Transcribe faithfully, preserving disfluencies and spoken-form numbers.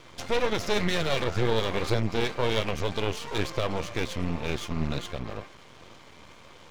Espero que estén bien al recibo de la presente. Oiga, nosotros estamos, que es un, es un escándalo.